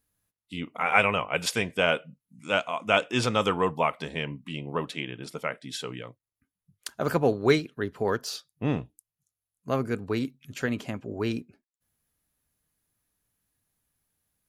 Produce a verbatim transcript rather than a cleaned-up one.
you, I, I don't know. I just think that that uh, that is another roadblock to him being rotated, is the fact he's so young. I have a couple of weight reports. Mm. Love a good weight, training camp weight.